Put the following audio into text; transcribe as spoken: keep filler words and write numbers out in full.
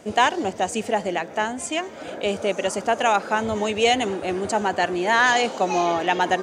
Nuestras cifras de lactancia, este, pero se está trabajando muy bien en, en muchas maternidades, como la maternidad